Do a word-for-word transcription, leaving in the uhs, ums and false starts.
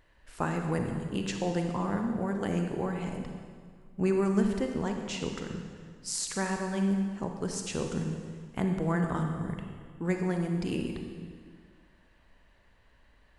Five women, each holding arm or leg or head. We were lifted like children, straddling helpless children, and borne onward, wriggling indeed,